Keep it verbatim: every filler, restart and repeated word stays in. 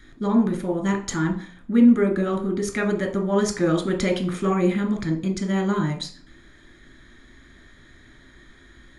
Long before that time, Winborough girlhood discovered that the Wallace girls were taking Florrie Hamilton into their lives.